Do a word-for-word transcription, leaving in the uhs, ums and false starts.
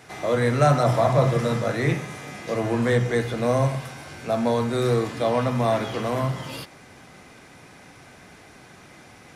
அவர் எல்லாம் நான் பாப்பா சொன்னது மாதிரி ஒரு உண்மையை பேசணும், நம்ம வந்து கவனமாக இருக்கணும்.